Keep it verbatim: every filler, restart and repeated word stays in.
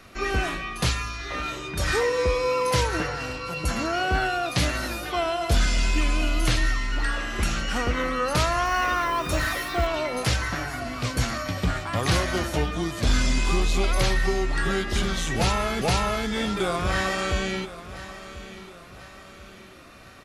Bitches whine, whine and dine.